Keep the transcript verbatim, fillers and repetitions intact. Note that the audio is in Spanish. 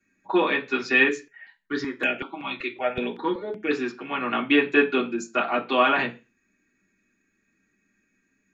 Entonces, pues sí, trato como de que cuando lo como, pues es como en un ambiente donde está a toda la gente.